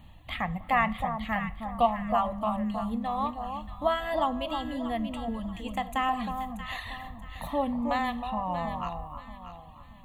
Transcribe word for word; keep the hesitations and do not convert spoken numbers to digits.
สถานการณ์ของทางกองเราตอนนี้เนาะว่าเราไม่ได้มีเงินทุนที่จะจ้างคนมากพอ